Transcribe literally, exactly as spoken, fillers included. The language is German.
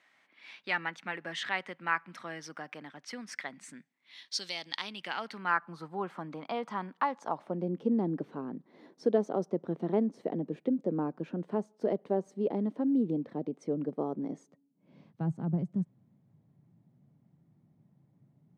Ja, manchmal überschreitet Markentreue sogar Generationsgrenzen. So werden einige Automarken sowohl von den Eltern als auch von den Kindern gefahren, sodass aus der Präferenz für eine bestimmte Marke schon fast so etwas wie eine Familientradition geworden ist. Was aber ist das?